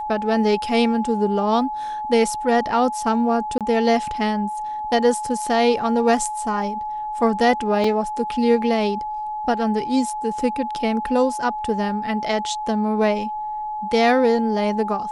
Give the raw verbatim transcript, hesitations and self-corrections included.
But when they came into the lawn, they spread out somewhat to their left hands, that is to say, on the west side, for that way was the clear glade. But on the east the thicket came close up to them and edged them away. Therein lay the Goth.